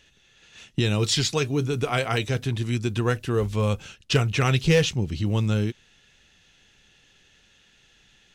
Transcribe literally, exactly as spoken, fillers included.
You know, it's just like with the, I, I got to interview the director of uh, John, Johnny Cash movie. He won the